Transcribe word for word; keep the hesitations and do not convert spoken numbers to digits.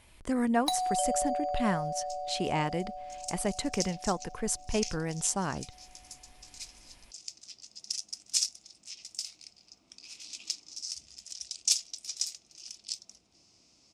"There are notes for six hundred pounds, she added, as I took it and felt the crisp paper inside.